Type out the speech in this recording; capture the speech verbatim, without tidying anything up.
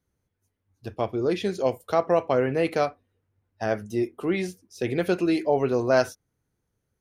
The populations of "Capra pyrenaica" have decreased significantly over the last